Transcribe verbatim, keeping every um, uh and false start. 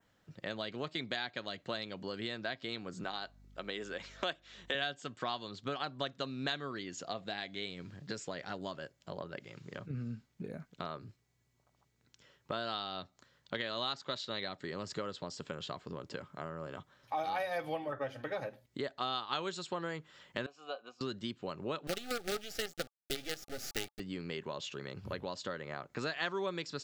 And like looking back at like playing Oblivion, that game was not amazing. Like it had some problems, but I'm like the memories of that game, just like I love it. I love that game. You know? Mm-hmm. Yeah. Um. But uh, okay. The last question I got for you, unless Godus wants to finish off with one too. I don't really know. I, uh, I have one more question, but go ahead. Yeah. Uh, I was just wondering, and this is a, this is a deep one. What what do you what would you say is the biggest mistake that you made while streaming, like while starting out? Because everyone makes mistakes